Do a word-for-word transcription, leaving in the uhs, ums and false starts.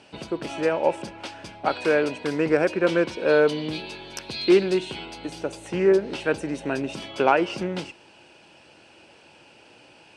Das ist wirklich sehr oft aktuell und ich bin mega happy damit. Ähm, ähnlich ist das Ziel. Ich werde sie diesmal nicht gleichen. Ich